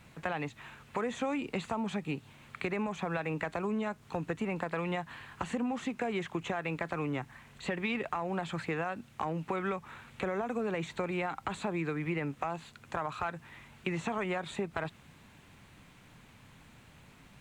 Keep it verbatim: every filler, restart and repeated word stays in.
catalanes. Por eso hoy estamos aquí. Queremos hablar en Cataluña, competir en Cataluña, hacer música y escuchar en Cataluña, servir a una sociedad, a un pueblo que a lo largo de la historia ha sabido vivir en paz, trabajar y desarrollarse para